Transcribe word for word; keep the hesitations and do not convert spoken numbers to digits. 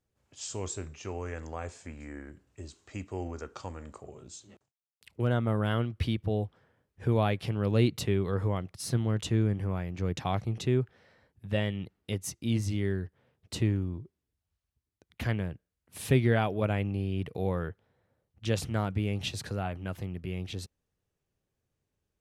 source of joy in life for you is people with a common cause. When I'm around people who I can relate to or who I'm similar to and who I enjoy talking to, then it's easier to kind of figure out what I need or just not be anxious because I have nothing to be anxious